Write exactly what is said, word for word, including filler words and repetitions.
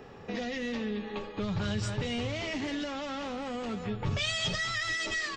तो हंसते हैं लोग।